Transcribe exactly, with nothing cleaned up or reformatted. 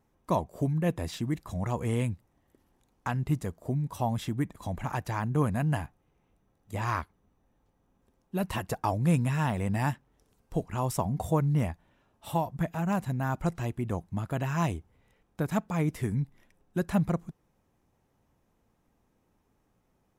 ก็คุ้มได้แต่ชีวิตของเราเองอันที่จะคุ้มครองชีวิตของพระอาจารย์ด้วยนั้นน่ะยากและถ้าจะเอาง่ายๆเลยนะพวกเราสองคนเนี่ยเหาะไปอาราธนาพระไตรปิฎกมาก็ได้แต่ถ้าไปถึงและท่านพระพุทธ